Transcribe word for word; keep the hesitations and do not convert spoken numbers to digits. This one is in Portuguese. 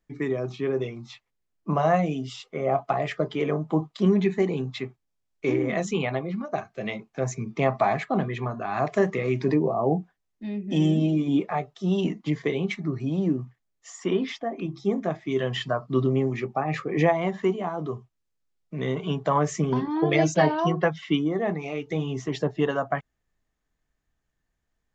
feriado Tiradentes. Mas é, a Páscoa aqui ele é um pouquinho diferente. É, assim, é na mesma data, né? Então, assim, tem a Páscoa na mesma data, até aí tudo igual. Uhum. E aqui, diferente do Rio, sexta e quinta-feira antes da, do domingo de Páscoa já é feriado, né? Então, assim, ah, começa legal. A quinta-feira, né? Aí tem sexta-feira da Páscoa.